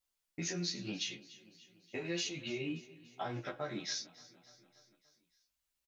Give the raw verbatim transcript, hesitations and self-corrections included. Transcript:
Pense no seguinte, eu já cheguei a ir para Paris.